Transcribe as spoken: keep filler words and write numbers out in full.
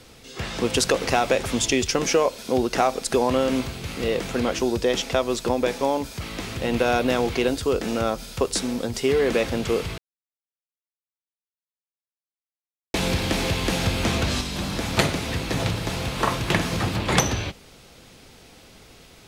We've just got the car back from Stu's trim shop. All the carpet's gone in, yeah, pretty much all the dash covers gone back on, and uh, now we'll get into it and uh, put some interior back into it.